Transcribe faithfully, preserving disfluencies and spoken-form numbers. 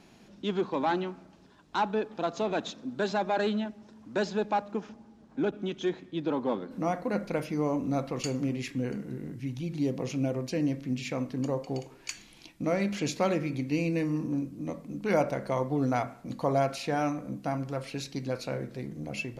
i wychowaniu, aby pracować bezawaryjnie, bez wypadków lotniczych i drogowych. No akurat trafiło na to, że mieliśmy Wigilię, Boże Narodzenie w pięćdziesiątym roku. No i przy stole wigilijnym no, była taka ogólna kolacja tam dla wszystkich, dla całej tej naszej